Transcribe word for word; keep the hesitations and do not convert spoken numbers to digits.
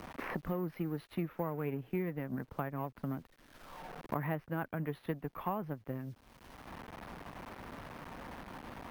Suppose he was too far away to hear them, replied Altamont, or has not understood the cause of them.